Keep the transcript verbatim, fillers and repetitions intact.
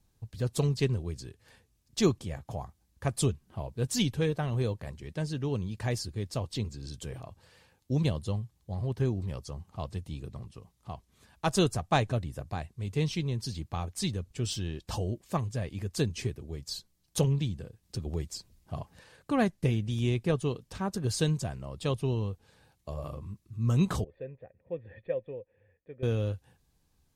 比较中间的位置，就给他看较准。好，自己推当然会有感觉，但是如果你一开始可以照镜子是最好。五秒钟往后推五秒钟，好，这第一个动作。好啊，这个十拜到底十拜，每天训练自己把自己的就是头放在一个正确的位置，中立的这个位置。好，过来第二个叫做它这个伸展哦，叫做呃门口伸展，或者叫做这个